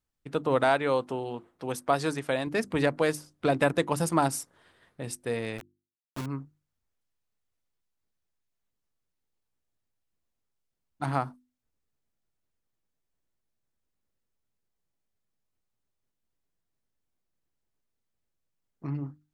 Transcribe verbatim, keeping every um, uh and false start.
poquito tu horario, tu, tu espacios diferentes, pues ya puedes plantearte cosas más, este, ujú, ajá, ujú.